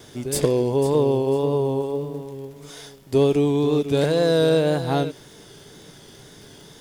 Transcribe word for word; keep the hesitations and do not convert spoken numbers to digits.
تو درود هم